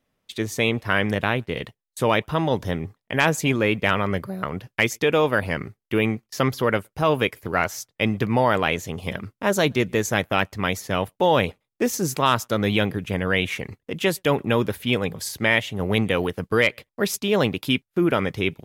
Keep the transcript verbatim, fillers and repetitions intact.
at the same time that I did. So I pummeled him, and as he laid down on the ground, I stood over him, doing some sort of pelvic thrust and demoralizing him. As I did this, I thought to myself, boy, this is lost on the younger generation that just don't know the feeling of smashing a window with a brick or stealing to keep food on the table